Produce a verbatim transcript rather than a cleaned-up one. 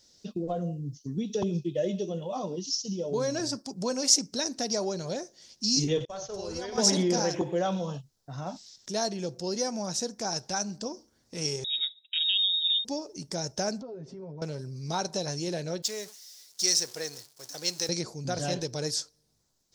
jugar un fulbito y un picadito con los vagos, ese sería bueno. Bueno, eso, bueno ese plan estaría bueno, ¿eh? Y, y de paso volvemos y cada... recuperamos. Ajá. Claro, y lo podríamos hacer cada tanto, eh, y cada tanto decimos, bueno, el martes a las diez de la noche, ¿quién se prende? Pues también tenés que juntar ya. gente para eso.